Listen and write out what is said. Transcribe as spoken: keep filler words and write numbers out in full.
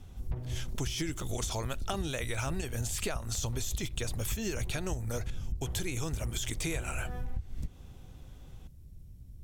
På Kyrkogårdsholmen anlägger han nu en skans som bestyckas med fyra kanoner och trehundra musketerare.